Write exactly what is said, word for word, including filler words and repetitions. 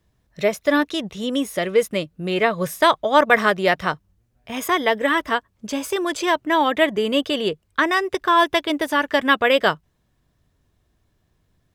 Restaurant की धीमी service ने मेरा गुस्सा और बढ़ा दिया था। ऐसा लग रहा था जैसे मुझे अपना ऑर्डर देने के लिए अनंत काल तक इंतजार करना पड़ेगा।